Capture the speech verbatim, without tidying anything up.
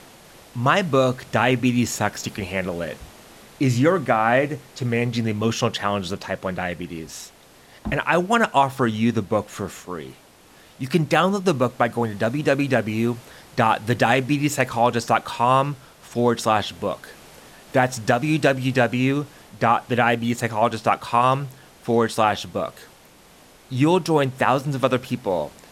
My book, Diabetes Sucks, You Can Handle It, is your guide to managing the emotional challenges of type one diabetes. And I want to offer you the book for free. You can download the book by going to www.thediabetespsychologist.com forward slash book. That's www.thediabetespsychologist.com forward slash book. You'll join thousands of other people